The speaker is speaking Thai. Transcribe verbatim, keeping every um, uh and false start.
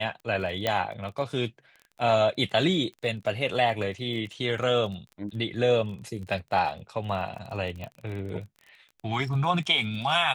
เงี้ยหลาย ๆ อย่างเนาะก็คือเอ่ออิตาลีเป็นประเทศแรกเลยที่ที่เริ่มอืมริเริ่มสิ่งต่าง ๆ เข้ามาอะไรเงี้ยเออโอ้ยคุณโน่นเก่งมาก